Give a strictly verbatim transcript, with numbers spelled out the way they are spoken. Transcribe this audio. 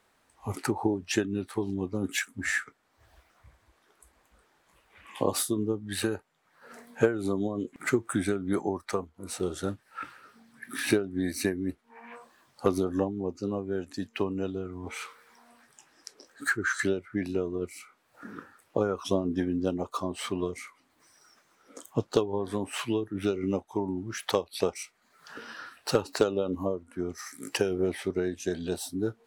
Artık o cennet olmadan çıkmış. Aslında bize her zaman çok güzel bir ortam esasen, güzel bir zemin hazırlanmadığına verdiği doneler var. Köşkler, villalar, ayaklarının dibinden akan sular. Hatta bazen sular üzerine kurulmuş tahtlar. Tahtel Enhar diyor Tevbe Sure-i Cellesi'nde.